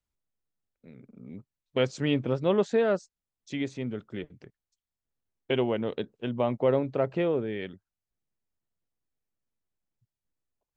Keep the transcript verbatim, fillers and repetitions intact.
Mm, Pues mientras no lo seas, sigue siendo el cliente. Pero bueno, el, el banco hará un traqueo de él.